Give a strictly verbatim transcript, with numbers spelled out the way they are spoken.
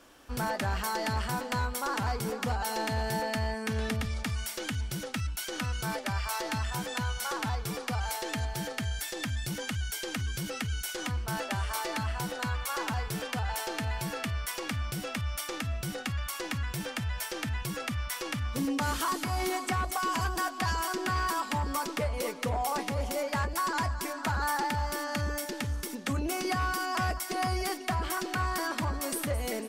Marahaya hanama yuba Marahaya hanama yuba Marahaya hanama yuba Mahade jabana dana homke kohe anachba दुनिया के तहना हमसे